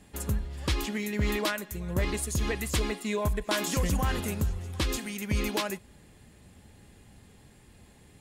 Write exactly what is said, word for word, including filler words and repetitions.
She really, really want the thing. Ready, so she ready, so me tee off the pants. Yo, she want the thing. She really, really want it.